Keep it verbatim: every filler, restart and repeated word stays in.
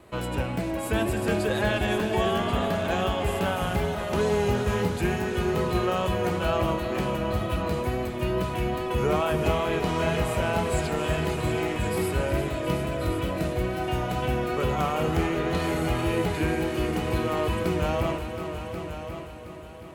Sensitive to anyone else, I really do love Penelope. Though I know it may sound strange for me to say, but I really, really do love Penelope.